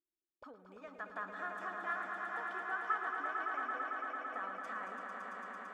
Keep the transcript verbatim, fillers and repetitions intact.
ถุงนี้ยังต่ำๆห้าช่างได้ต้องคิดว่าข้าหนักเล่นไม่เป็นด้วยเจ้าใช้